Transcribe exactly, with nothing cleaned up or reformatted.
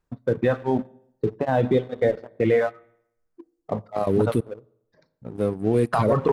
सद्या तो देखते हैं आईपीएल में कैसा खेलेगा अब। हाँ वो तो मतलब है। मतलब वो एक खराब। दावड़ तो